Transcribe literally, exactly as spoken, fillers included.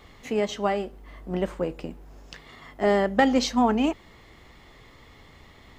فيها شوي من الفواكه. بلش هون